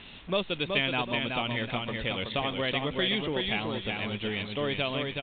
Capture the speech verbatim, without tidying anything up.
Most of the standout moments on here come from Taylor's songwriting with her usual talents in imagery and storytelling.